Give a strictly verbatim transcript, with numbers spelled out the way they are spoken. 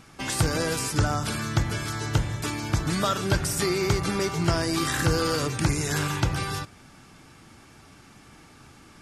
Ek se lag, maar niks het met my gebeur.